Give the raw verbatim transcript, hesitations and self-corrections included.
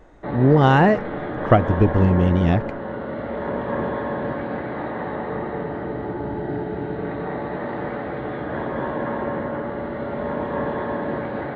What? Cried the bibliomaniac.